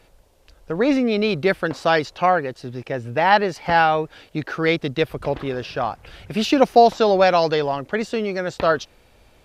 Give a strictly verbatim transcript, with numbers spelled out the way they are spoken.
The reason you need different sized targets is because that is how you create the difficulty of the shot. If you shoot a full silhouette all day long, pretty soon you're going to start